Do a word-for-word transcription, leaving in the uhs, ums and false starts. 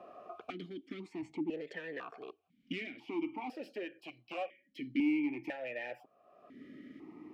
and the whole process to be an Italian athlete? Yeah, so the process to, to get to being an Italian athlete